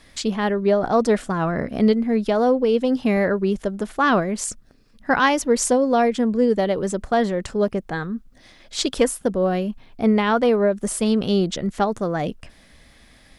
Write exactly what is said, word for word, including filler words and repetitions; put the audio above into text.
She had a real elderflower, and in her yellow waving hair a wreath of the flowers. Her eyes were so large and blue that it was a pleasure to look at them. She kissed the boy, and now they were of the same age and felt alike.